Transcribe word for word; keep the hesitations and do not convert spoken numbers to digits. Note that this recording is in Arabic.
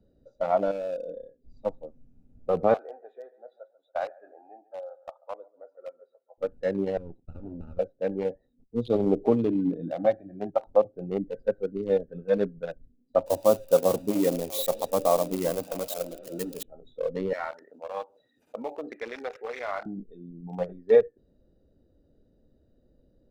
على السفر. طب هل أنت شايف نفسك مستعد لإن أنت تختلط مثلًا بثقافات تانية وتتعامل مع ناس تانية، خصوصًا إن كل ال الأماكن اللي أنت اخترت إن أنت تسافر ليها في الغالب ثقافات غربية مش ثقافات عربية، يعني أنت مثلًا ما اتكلمتش عن السعودية، عن الإمارات، طب ممكن تكلمنا شوية عن المميزات